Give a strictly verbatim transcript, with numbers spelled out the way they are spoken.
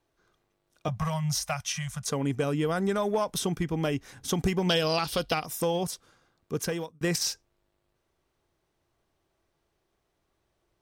a bronze statue for Tony Bellew. And you know what? Some people may some people may laugh at that thought, but I'll tell you what, this